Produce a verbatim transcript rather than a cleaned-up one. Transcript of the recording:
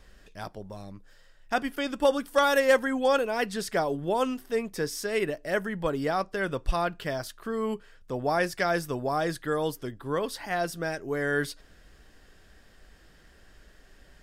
Applebaum. Happy Fade the Public Friday, everyone, and I just got one thing to say to everybody out there, the podcast crew, the wise guys, the wise girls, the gross hazmat wearers.